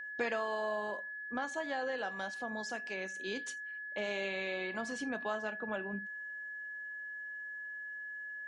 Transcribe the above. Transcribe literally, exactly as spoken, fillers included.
Pero más allá de la más famosa que es It, eh, no sé si me puedas dar como algún